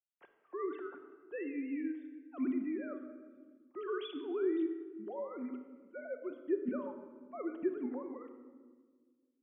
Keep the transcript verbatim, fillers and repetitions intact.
Personally, one, that was, you know, I was given one word.